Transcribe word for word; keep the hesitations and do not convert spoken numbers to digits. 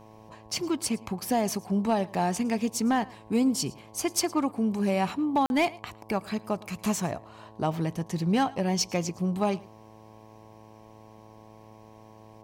친구 책 복사해서 공부할까 생각했지만 왠지 새 책으로 공부해야 한 번에 합격할 것 같아서요. 러브레터 들으며 열한 시까지 공부할